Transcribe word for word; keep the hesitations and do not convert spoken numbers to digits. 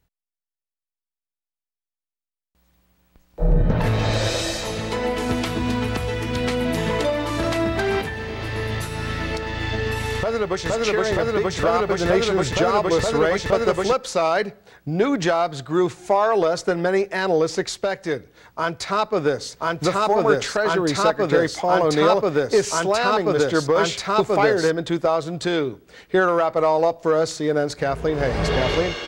President Bush is cheering a big drop in the nation's jobless rate, but the flip side, new jobs grew far less than many analysts expected. On top of this, on the top former of this, Treasury Secretary Paul O'Neill is slamming Mister Bush, who fired him in two thousand two. Here to wrap it all up for us, C N N's Kathleen Hays. Kathleen?